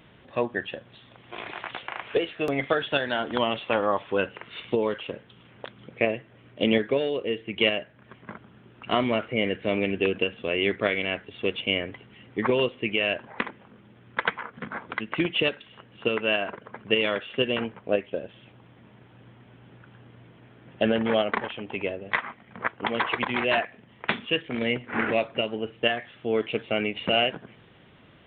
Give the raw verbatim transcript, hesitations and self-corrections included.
poker chips. Basically, when you're first starting out, you want to start off with four chips, okay? And your goal is to get, I'm left-handed, so I'm going to do it this way. You're probably going to have to switch hands. Your goal is to get the two chips so that they are sitting like this. And then you want to push them together. And once you can do that consistently, move up double the stacks, four chips on each side.